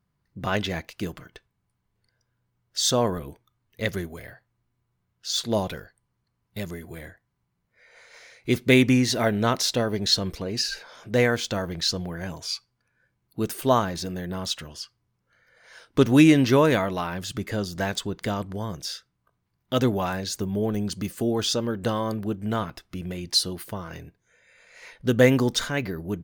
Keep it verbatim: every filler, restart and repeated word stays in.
by Jack Gilbert. Sorrow everywhere. Slaughter everywhere. If babies are not starving someplace, they are starving somewhere else, with flies in their nostrils. But we enjoy our lives because that's what God wants. Otherwise, the mornings before summer dawn would not be made so fine. The Bengal tiger would